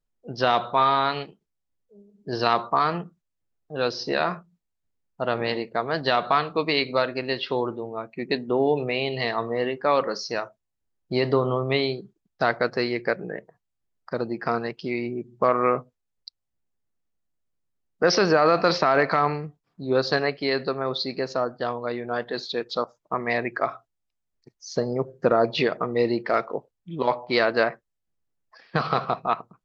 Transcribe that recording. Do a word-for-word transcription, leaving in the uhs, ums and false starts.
Japan, Japan, रसिया और America. मैं Japan को भी एक बार के लिए छोड़ दूंगा क्योंकि दो मेन है, अमेरिका और रसिया। ये दोनों में ही ताकत है ये करने कर दिखाने की। पर वैसे ज्यादातर सारे काम यूएसए ने किए तो मैं उसी के साथ जाऊंगा, यूनाइटेड स्टेट्स ऑफ अमेरिका, संयुक्त राज्य अमेरिका को लॉक किया जाए।